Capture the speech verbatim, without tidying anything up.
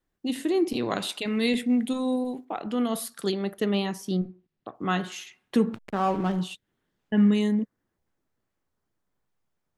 Diferente, e eu acho que é mesmo do, pá, do nosso clima, que também é assim, pá, mais tropical, mais ameno.